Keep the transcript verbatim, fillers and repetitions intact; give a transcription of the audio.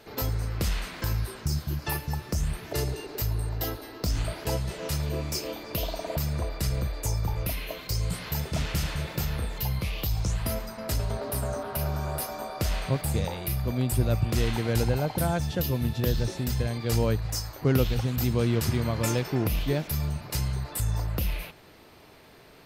Ok, comincio ad aprire il livello della traccia, comincerete a sentire anche voi quello che sentivo io prima con le cuffie.